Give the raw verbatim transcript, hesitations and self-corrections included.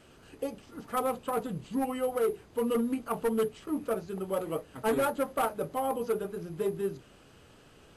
It kind of tries to draw you away from the meat and from the truth that is in the Word of God. Okay. And that's a fact. The Bible said that there's, there's